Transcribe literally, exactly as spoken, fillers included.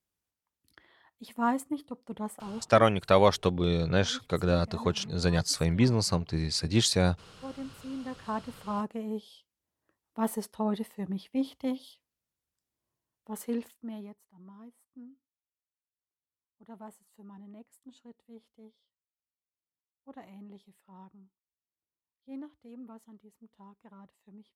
Ich weiß nicht, ob du das auch Сторонник hast. того, чтобы, знаешь, Möchtest du когда ты gerne хочешь eine заняться Karte своим ziehen? бизнесом, ты садишься, Vor dem Ziehen der Karte frage ich, was ist heute für mich wichtig? Was hilft mir jetzt am meisten? Oder was ist für meinen nächsten Schritt wichtig? Oder ähnliche Fragen. Je nachdem, was an diesem Tag gerade für mich